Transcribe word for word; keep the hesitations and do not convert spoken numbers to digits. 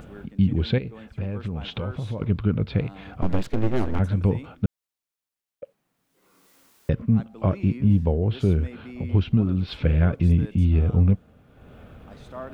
i U S A? Hvad er det for nogle stoffer, folk er begyndt at tage? Og hvad skal vi være opmærksom på? Og ind i vores øh, rusmiddelsfære i, i uh, ungdom.